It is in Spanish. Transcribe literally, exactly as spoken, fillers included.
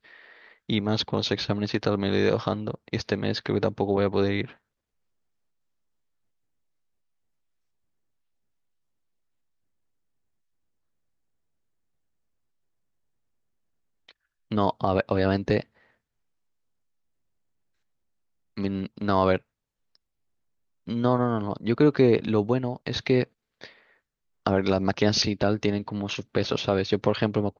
Y más con los exámenes y tal me lo he ido bajando. Y este mes creo que tampoco voy a poder ir. No, a ver, obviamente, mm, no, a ver, no, no, no, no. Yo creo que lo bueno es que, a ver, las máquinas y tal tienen como sus pesos, ¿sabes? Yo, por ejemplo, me